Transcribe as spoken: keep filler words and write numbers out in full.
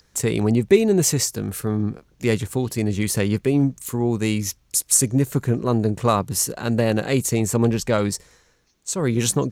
When you've been in the system from the age of fourteen, as you say, you've been through all these significant London clubs, and then at eighteen, someone just goes, sorry, you're just not